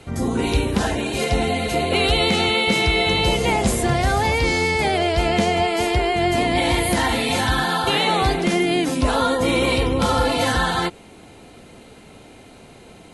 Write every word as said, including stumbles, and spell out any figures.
우리